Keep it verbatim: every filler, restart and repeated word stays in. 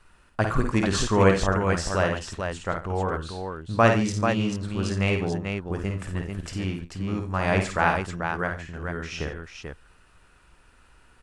I quickly destroyed part of my sledge to construct oars, and by these means was enabled, with infinite fatigue, to move my ice raft in the direction of your ship.